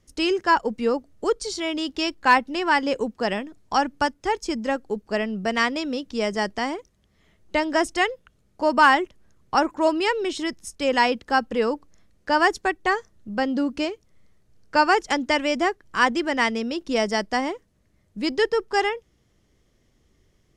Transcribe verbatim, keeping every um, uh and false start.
Steel का उपयोग उच्च श्रेणी के काटने वाले उपकरण और पत्थर छिद्रक उपकरण बनाने में किया जाता है। टंगस्टन, कोबाल्ट और क्रोमियम मिश्रित स्टेलाइट का प्रयोग कवच पट्टा, बंदूकें, कवच अंतर्वेधक आदि बनाने में किया जाता है। विद्युत उपकरण